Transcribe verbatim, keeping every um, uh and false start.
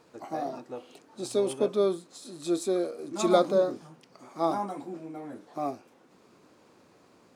लगता है मतलब जैसे उसको तो जैसे चिल्लाता है हाँ हाँ